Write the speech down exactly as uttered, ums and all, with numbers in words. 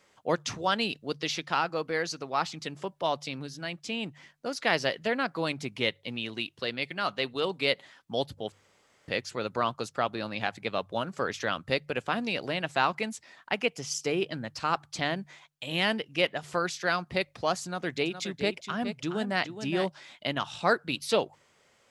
or twenty with the Chicago Bears or the Washington football team, who's nineteen. Those guys, they're not going to get an elite playmaker. No, they will get multiple picks where the Broncos probably only have to give up one first round pick. But if I'm the Atlanta Falcons, I get to stay in the top ten and get a first round pick plus another day another two day pick. Two I'm pick. doing I'm that doing deal that. in a heartbeat. So